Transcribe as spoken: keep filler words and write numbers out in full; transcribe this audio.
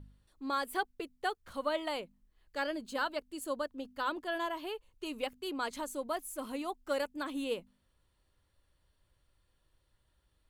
माझं पित्त खवळलंय, कारण ज्या व्यक्तीसोबत मी काम करणार आहे ती व्यक्ती माझ्यासोबत सहयोग करत नाहीये.